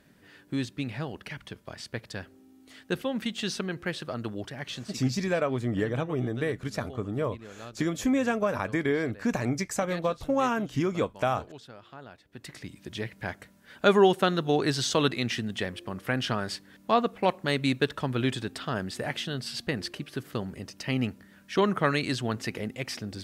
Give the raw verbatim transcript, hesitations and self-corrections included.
who is being held captive by Spectre. The film features some impressive underwater action sequences. 진실이다라고 지금 이야기를 하고 있는데 그렇지 않거든요. 지금 추미애 장관 아들은 그 당직 사병과 통화한 기억이 없다. Particularly the jetpack. Overall, Thunderball is a solid entry in the James Bond franchise. While the plot may be a bit convoluted at times, the action and suspense keeps the film entertaining. Sean Connery is once again excellent as